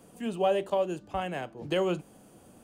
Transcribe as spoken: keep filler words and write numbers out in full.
confused why they called this pineapple. There was